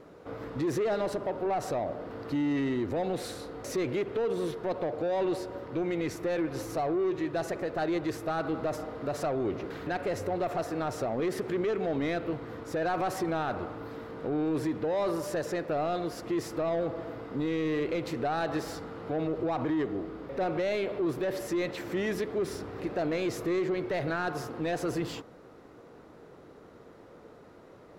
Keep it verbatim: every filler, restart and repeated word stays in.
Dizer à nossa população que vamos seguir todos os protocolos do Ministério de Saúde e da Secretaria de Estado da, da Saúde. Na questão da vacinação, esse primeiro momento será vacinado os idosos de sessenta anos que estão em entidades como o abrigo. Também os deficientes físicos que também estejam internados nessas instituições.